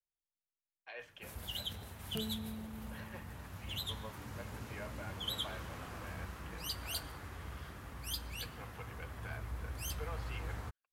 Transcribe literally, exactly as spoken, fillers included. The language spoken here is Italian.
Eh, scherzo, cioè. Sì, probabilmente sì, vabbè, come fai a parlare? È un po' divertente. Però sì,